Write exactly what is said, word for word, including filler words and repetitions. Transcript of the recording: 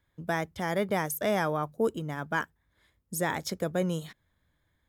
ba tare da tsayawa ko'ina ba, za a ci gaba ne